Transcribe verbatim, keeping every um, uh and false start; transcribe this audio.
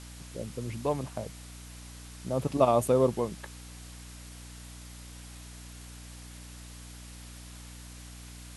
انت مش ضامن حاجه انها تطلع سايبر بانك.